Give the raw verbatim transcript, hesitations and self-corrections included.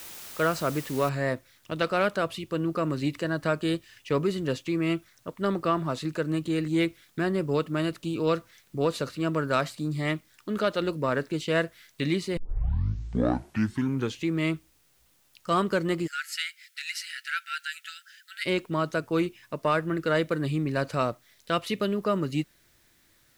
कड़ा साबित हुआ है। अदाकारा तापसी पन्नू का मज़ीद कहना था कि शोबिज़ इंडस्ट्री में अपना मुकाम हासिल करने के लिए मैंने बहुत मेहनत की और बहुत सख्तियाँ बर्दाश्त की हैं। उनका ताल्लुक भारत के शहर दिल्ली से फिल्म इंडस्ट्री में काम करने की गर्ज से दिल्ली से हैदराबाद आई तो उन्हें एक माह तक कोई अपार्टमेंट किराए पर नहीं मिला था। तापसी पन्नू का मज़ीद